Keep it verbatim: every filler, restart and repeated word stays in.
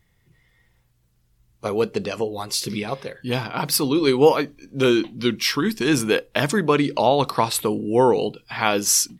by what the devil wants to be out there. Yeah, absolutely. Well, I, the the truth is that everybody all across the world has